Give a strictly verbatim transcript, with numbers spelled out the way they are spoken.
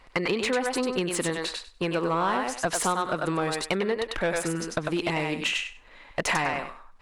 An interesting incident in the lives of some of the most eminent persons of the age. A tale